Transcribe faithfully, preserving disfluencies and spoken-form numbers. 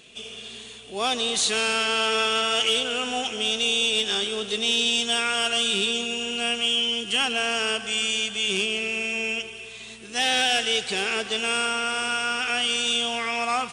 ونساء المؤمنين يدنين عليهن من جلابيبهن ذلك أدنى أن يعرف